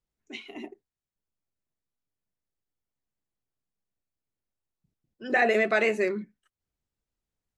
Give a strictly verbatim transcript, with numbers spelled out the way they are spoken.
Dale, me parece.